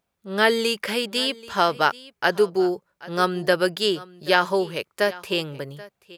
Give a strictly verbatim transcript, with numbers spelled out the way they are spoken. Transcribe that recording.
ꯉꯜꯂꯤꯈꯩꯗꯤ ꯐꯕ, ꯑꯗꯨꯕꯨ ꯉꯝꯗꯕꯒꯤ ꯌꯥꯍꯧ ꯍꯦꯛꯇ ꯊꯦꯡꯕꯅꯤ꯫